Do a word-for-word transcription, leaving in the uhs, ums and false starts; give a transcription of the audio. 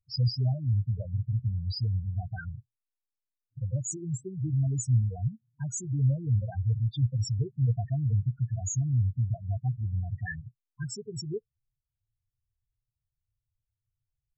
sosial yang tidak berkemanusiaan datang. Redaksi insting jurnalis menilai, aksi demo yang berakhir ricuh tersebut merupakan bentuk kekerasan yang tidak dapat dibenarkan. Aksi tersebut